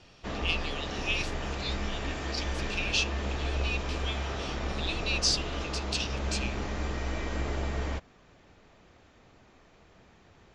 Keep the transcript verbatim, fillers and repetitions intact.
in your life, or you need clarification, or you need prayer, or you need someone to talk to,